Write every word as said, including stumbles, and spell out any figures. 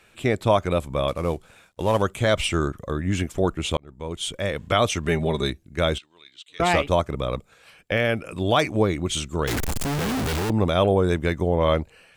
can't talk enough about. I know a lot of our caps are, are using Fortress on their boats. Bouncer being one of the guys who really just can't right. stop talking about them. And lightweight, which is great. Aluminum alloy they've got going on.